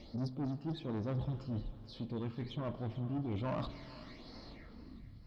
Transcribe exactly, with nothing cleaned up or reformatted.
Dispositif sur les apprentis, suite aux réflexions approfondies de Jean Arthuis.